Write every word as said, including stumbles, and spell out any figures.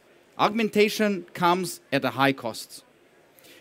Augmentation comes at a high cost.